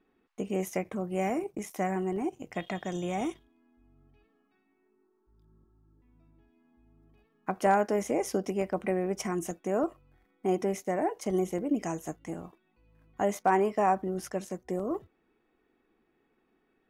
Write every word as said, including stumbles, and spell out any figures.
देखिए सेट हो गया है, इस तरह मैंने इकट्ठा कर लिया है। आप चाहो तो इसे सूती के कपड़े में भी छान सकते हो, नहीं तो इस तरह छलनी से भी निकाल सकते हो, और इस पानी का आप यूज़ कर सकते हो